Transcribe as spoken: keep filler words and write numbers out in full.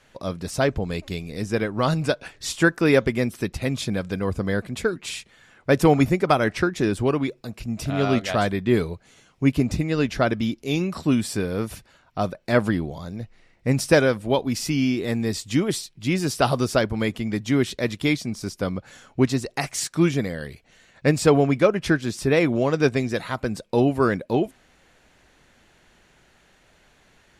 of disciple making is that it runs strictly up against the tension of the North American church, right? So when we think about our churches, what do we continually uh, try to do? We continually try to be inclusive of everyone instead of what we see in this Jewish Jesus-style disciple making, the Jewish education system, which is exclusionary. And so when we go to churches today, one of the things that happens over and over